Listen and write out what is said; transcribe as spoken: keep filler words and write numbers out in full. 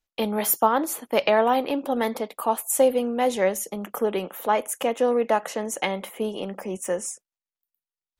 In response, the airline implemented cost-saving measures including flight schedule reductions and fee increases.